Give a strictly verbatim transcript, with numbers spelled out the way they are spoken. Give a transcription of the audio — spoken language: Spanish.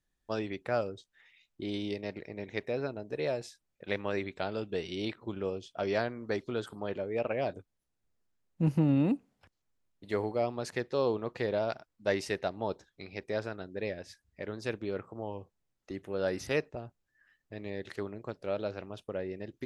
modificados. Y en el, en el G T A San Andreas le modificaban los vehículos, habían vehículos como de la vida real. Ujú. Y yo jugaba más que todo uno que era DayZ Mod en G T A San Andreas. Era un servidor como tipo DayZ, en el que uno encontraba las armas por ahí en el